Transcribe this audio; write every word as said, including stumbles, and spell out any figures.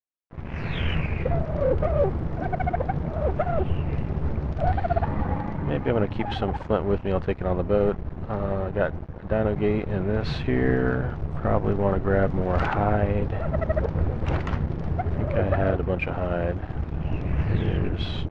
Maybe I'm going to keep some flint with me. I'll take it on the boat. Uh, I got a dino gate in this here. Probably want to grab more hide. I think I had a bunch of hide. There's